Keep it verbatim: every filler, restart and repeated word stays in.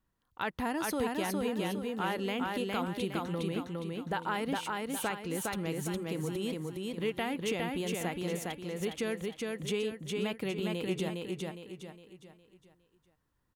اٹھارہ سو اکیانوے میں آئرلینڈ کے کاؤنٹی وکلو میں دا آئرش سائیکلسٹ میگزین کے مدیر ریٹائرڈ چیمپئن سائیکلسٹ رچرڈ جے میکریڈی نے